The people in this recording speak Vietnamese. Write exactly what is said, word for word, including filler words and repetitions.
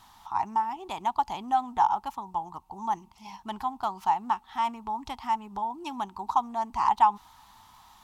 thoải mái để nó có thể nâng đỡ cái phần bầu ngực của mình. Yeah. Mình không cần phải mặc hai mươi bốn trên hai mươi bốn nhưng mình cũng không nên thả rong.